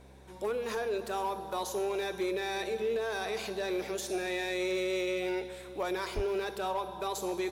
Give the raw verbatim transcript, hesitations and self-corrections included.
قل هل تربصون بنا إلا إحدى الحسنيين ونحن نتربص بكم